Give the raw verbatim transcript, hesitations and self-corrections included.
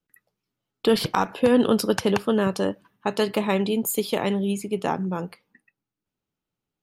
Durch Abhören unserer Telefonate hat der Geheimdienst sicher eine riesige Datenbank.